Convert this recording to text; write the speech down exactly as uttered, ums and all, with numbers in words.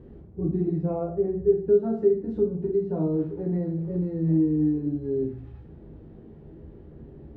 Utiliza, estos aceites son utilizados en el, en el